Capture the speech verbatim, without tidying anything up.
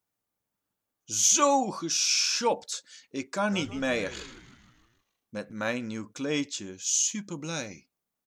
Zo geshopt, ik kan niet meer. Met mijn nieuw kleedje super blij.